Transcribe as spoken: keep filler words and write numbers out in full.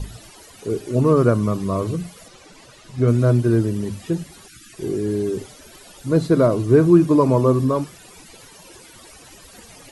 E, onu öğrenmem lazım. Yönlendirebilmek için. E, mesela web uygulamalarından